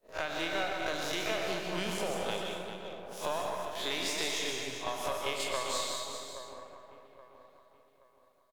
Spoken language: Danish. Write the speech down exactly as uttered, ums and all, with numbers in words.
Der ligger, der ligger en udfordring for PlayStation og for Xbox.